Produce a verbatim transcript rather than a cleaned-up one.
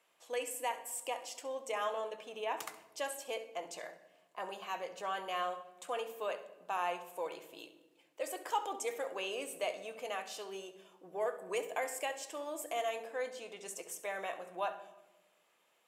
Place that sketch tool down on the P D F, just hit enter. And we have it drawn now twenty foot by forty feet. There's a couple different ways that you can actually work with our sketch tools, and I encourage you to just experiment with what